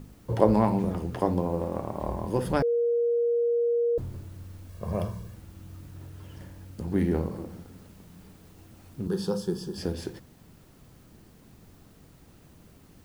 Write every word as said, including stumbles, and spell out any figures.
On va reprendre, on va reprendre un refrain. Voilà. Donc oui, euh, mais ça c'est...